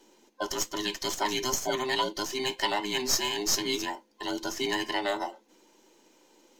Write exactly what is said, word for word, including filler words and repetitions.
Otros proyectos fallidos fueron el Autocine Canadiense en Sevilla, el Autocine de Granada,